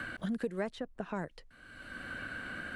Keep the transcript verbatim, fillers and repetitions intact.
One could retch up the heart.